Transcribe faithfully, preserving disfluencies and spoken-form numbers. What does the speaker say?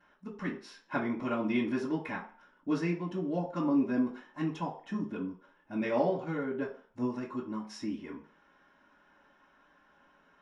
The prince, having put on the invisible cap, was able to walk among them and talk to them, and they all heard, though they could not see him.